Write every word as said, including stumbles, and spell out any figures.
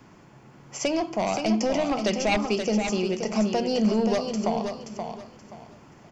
Singapore, in totem of the job vacancy with the company Lu worked for.